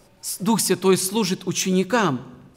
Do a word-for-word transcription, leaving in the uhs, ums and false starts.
Дух Святой служит ученикам,